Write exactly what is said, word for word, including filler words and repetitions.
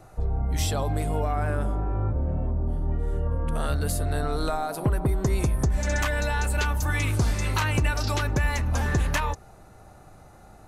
You showed me who I am. Done listening to lies, I wanna be me. Realizing I'm free, I ain't never going back.